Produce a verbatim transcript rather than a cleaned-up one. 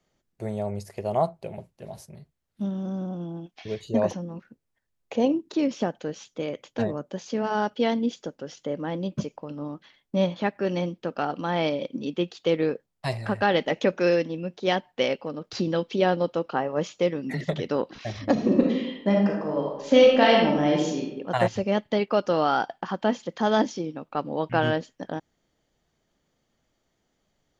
分野を見つけたなって思ってますね。うーん。すごいなん幸せ。かその研究者として、例えばはい。私はピアニストとして毎日このね、ひゃくねんとか前にできてるはいはいはい。書かれた曲に向き合って、この木のピアノと会話してるんですけど、はいはい。なんかこう、正解もないし、はい。私がやってることは果たして正しいのかもわうんうん。からんし、